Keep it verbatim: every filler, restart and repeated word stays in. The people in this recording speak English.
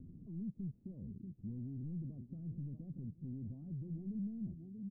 A recent show where we learned about scientific efforts to revive the woolly mammoth.